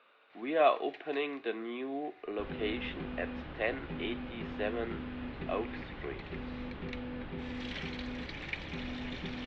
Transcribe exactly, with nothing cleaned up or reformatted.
We are opening the new location at ten eighty-seven Oak Street.